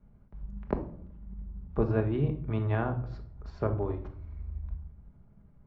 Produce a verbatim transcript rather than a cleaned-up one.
позови меня с собой